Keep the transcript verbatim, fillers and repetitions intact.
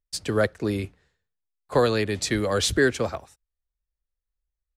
directly correlated to our spiritual health.